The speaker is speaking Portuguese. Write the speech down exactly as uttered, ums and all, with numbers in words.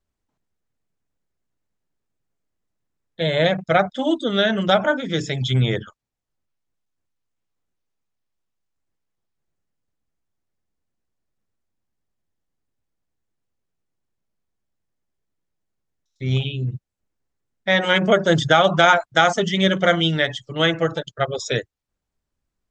É, para tudo, né? Não dá para viver sem dinheiro. Sim. É, não é importante. Dá, dá, dá seu dinheiro para mim, né? Tipo, não é importante para você.